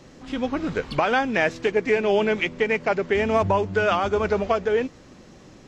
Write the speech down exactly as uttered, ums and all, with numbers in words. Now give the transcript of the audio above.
මොකටද බලන්න ඇස් දෙක තියෙන ඕනම එක්කෙනෙක් අද පේනවා බෞද්ධ ආගමට මොකද්ද වෙන්නේ?